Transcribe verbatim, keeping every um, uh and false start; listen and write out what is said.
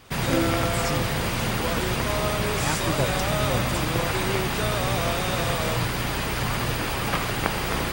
After that.